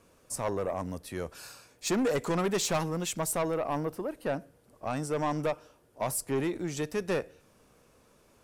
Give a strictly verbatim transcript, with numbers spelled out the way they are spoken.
masalları anlatıyor. Şimdi ekonomide şahlanış masalları anlatılırken aynı zamanda asgari ücrete de